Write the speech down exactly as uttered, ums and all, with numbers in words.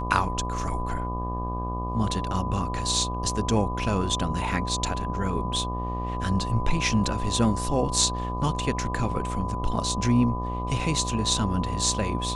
out, Croaker," muttered Arbarchus as the door closed on the hag's tattered robes, and, impatient of his own thoughts, not yet recovered from the past dream, he hastily summoned his slaves.